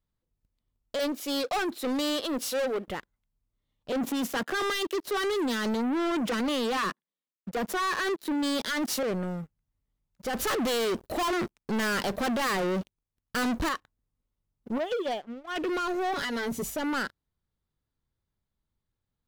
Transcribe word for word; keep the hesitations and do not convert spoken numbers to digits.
enti ontumi nkyere wo da. Enti sakraman ketewa no nya ne ho dwane ya jata antumi ankyere no. Jata de kom na ekwadaaye ampa weye mwaduma ho anansesema